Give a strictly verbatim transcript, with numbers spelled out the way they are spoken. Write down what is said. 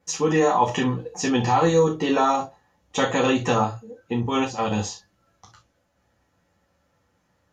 wurde er auf dem Cementerio de la Chacarita in Buenos Aires.